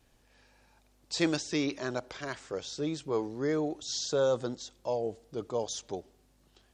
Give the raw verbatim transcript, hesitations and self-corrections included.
Timothy and Epaphras, these were real servants of the gospel.